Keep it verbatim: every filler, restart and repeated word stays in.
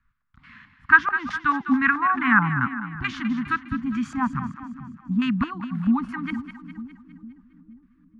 Скажу лишь, что умерла Лианна в тысяча девятьсот пятидесятом. Ей был восемьдесят